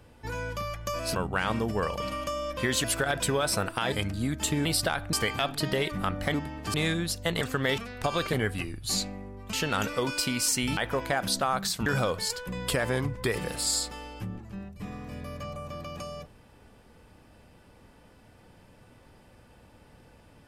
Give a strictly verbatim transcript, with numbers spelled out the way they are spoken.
around the world. Here's subscribe to us on iTunes and YouTube. Stock stay up to date on penny news and information, public interviews on O T C microcap stocks from your host, Kevin Davis.